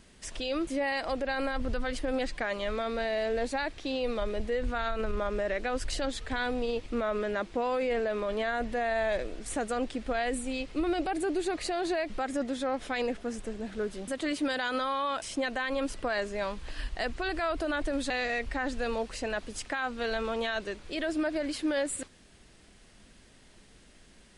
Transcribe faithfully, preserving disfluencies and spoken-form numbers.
Z kim? Gdzie od rana budowaliśmy mieszkanie. Mamy leżaki, mamy dywan, mamy regał z książkami, mamy napoje, lemoniadę, sadzonki poezji. Mamy bardzo dużo książek, bardzo dużo fajnych, pozytywnych ludzi. Zaczęliśmy rano śniadaniem z poezją. Polegało to na tym, że każdy mógł się napić kawy, lemoniady i rozmawialiśmy z